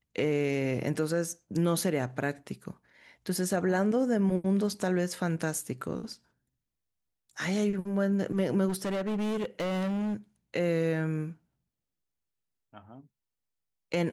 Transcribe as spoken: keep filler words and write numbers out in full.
Eh, entonces no sería práctico. Entonces, hablando de mundos tal vez fantásticos, ay, hay un buen, me, me gustaría vivir en, em, Ajá. en